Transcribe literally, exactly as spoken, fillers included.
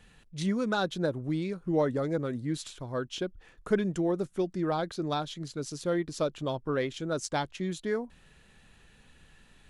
Do you imagine that we, who are young and unused to hardship, could endure the filthy rags and lashings necessary to such an operation as statues do?